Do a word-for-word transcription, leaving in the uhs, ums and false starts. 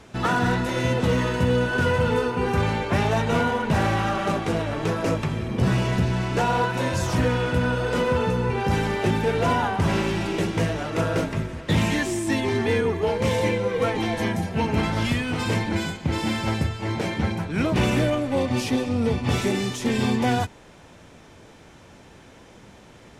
I need you, and I know now that I love you. Love is true. If you love me, then I love you. If you see me walking, right toward you, look, girl, won't you look into my